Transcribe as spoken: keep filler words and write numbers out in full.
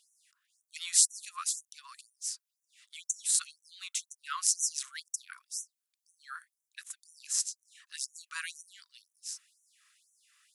When you speak of us Gilligans, you do so only to denounce these reptiles. You're, at the best, as little better than your ladies.